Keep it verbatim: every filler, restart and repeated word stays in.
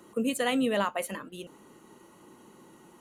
คุณพี่จะได้มีเวลาไปสนามบิน